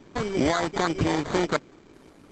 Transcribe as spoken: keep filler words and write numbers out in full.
Why can't you think of